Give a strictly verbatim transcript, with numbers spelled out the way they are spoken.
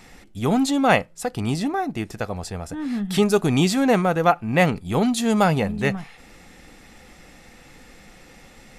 よんじゅうまんえん、さっきにじゅうまんえんって言ってたかもしれません、うんうんうん、勤続にじゅうねんまでは年よんじゅうまんえんで